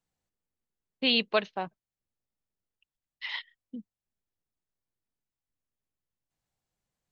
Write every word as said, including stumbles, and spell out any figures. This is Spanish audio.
Sí, porfa.